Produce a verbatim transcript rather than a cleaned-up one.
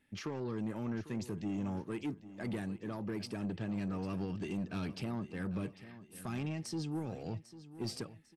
controller and the owner thinks that the, you know, like it, again, it all breaks down depending on the level of the in, uh, talent there, but finance's role is to